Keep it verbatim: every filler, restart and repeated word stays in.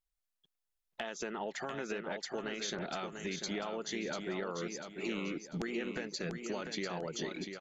As an alternative explanation of the geology of the Earth, he reinvented flood geology.